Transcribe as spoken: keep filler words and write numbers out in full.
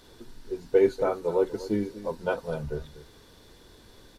is based on the legacy of Netlander.